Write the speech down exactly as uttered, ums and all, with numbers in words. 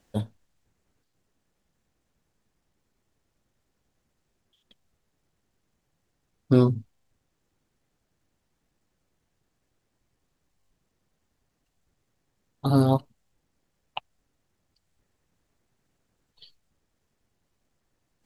مم. آه.